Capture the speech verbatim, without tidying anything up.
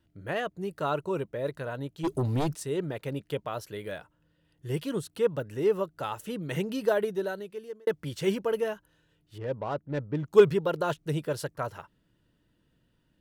मैं अपनी कार को रिपेयर कराने की उम्मीद से मैकेनिक के पास ले गया, लेकिन उसके बदले वह काफी महंगी गाड़ी दिलाने के लिए मेरे पीछे ही पड़ गया। यह बात मैं बिलकुल भी बर्दाश्त नहीं कर सकता था।